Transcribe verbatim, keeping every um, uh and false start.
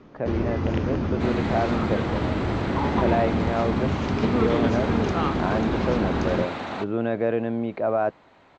ከሚነቅንበት ብዙ ድካምን ደከመን። ከላይኛው ግን የሆነ አንድ ሰው ነበረ፣ ብዙ ነገርንም